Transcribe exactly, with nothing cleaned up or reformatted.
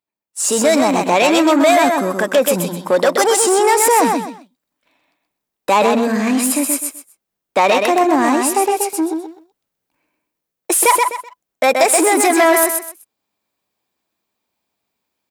死ぬなら誰にも迷惑をかけずに孤独に死になさい。誰も愛さず、誰からも愛されずに。さあ、私の邪魔を